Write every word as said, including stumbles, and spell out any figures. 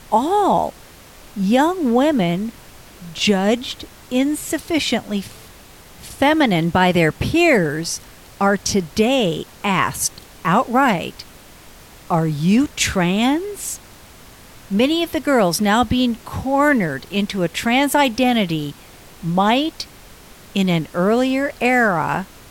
all young women judged insufficiently f- feminine by their peers are today asked outright, "Are you trans?" Many of the girls now being cornered into a trans identity might, in an earlier era,